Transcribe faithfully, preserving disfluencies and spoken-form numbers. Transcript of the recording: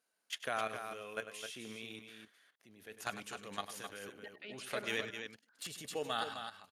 lepšími tými vecami, čo to má v sebe. Už fakt neviem, či ti pomáha.